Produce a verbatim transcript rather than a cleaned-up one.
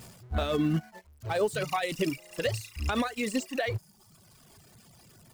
Um, I also hired him for this. I might use this today.